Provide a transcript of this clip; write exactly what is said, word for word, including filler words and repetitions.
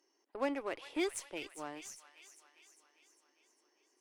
I wonder what his fate was.